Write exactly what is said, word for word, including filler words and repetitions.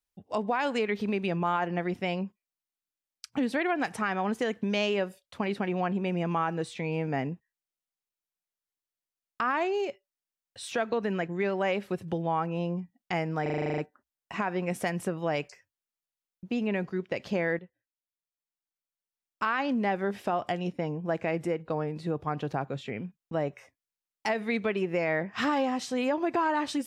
a while later, he made me a mod and everything. It was right around that time. I want to say like May of twenty twenty-one. He made me a mod in the stream, and I struggled in like real life with belonging and like having a sense of like being in a group that cared. I never felt anything like I did going to a Pancho Taco stream. Like everybody there. Hi, Ashley. Oh my God, Ashley's